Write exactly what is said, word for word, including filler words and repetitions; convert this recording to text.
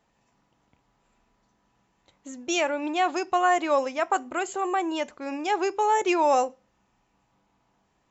сбер у меня выпал орел и я подбросила монетку и у меня выпал орел